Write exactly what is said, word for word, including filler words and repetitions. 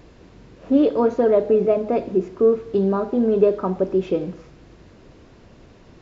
he also represented his school in multimedia competitions